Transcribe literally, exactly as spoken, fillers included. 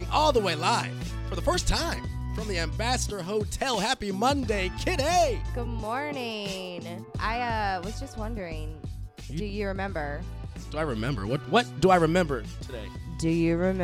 All the way live for the first time from the Ambassador Hotel. Happy Monday, Kid A. Good morning. I uh, was just wondering, you, do you remember? Do I remember? What What do I remember today? Do you remember?